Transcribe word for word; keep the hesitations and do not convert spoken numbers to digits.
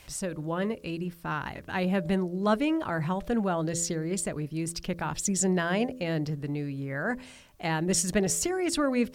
Episode one eighty-five. I have been loving our health and wellness series that we've used to kick off season nine and the new year. And this has been a series where we've